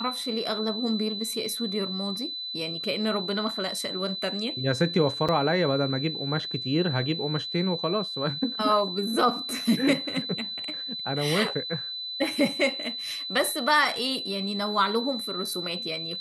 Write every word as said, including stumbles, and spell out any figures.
معرفش ليه اغلبهم بيلبس يا اسود يا رمادي، يعني كأن ربنا ما خلقش الوان تانية. يا ستي وفروا عليا، بدل ما اجيب قماش كتير هجيب قماشتين وخلاص. اه بالظبط. انا موافق. بس بقى ايه، يعني نوع لهم في الرسومات يعني.